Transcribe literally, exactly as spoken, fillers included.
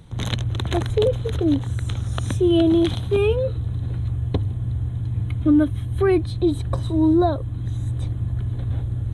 Let's see if you can see anything. When the fridge is closed.